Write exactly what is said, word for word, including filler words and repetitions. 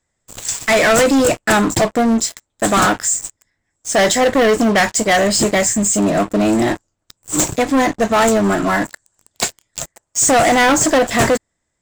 I already um, opened the box, so I try to put everything back together so you guys can see me opening it. It went, the volume won't work. So, and I also got a package.